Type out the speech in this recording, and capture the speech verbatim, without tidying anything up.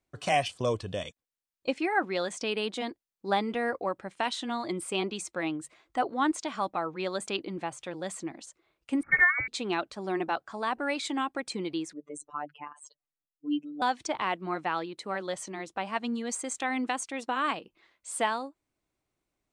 or cash flow today. If you're a real estate agent, lender, or professional in Sandy Springs that wants to help our real estate investor listeners, consider reaching out to learn about collaboration opportunities with this podcast. We'd love to add more value to our listeners by having you assist our investors buy, sell,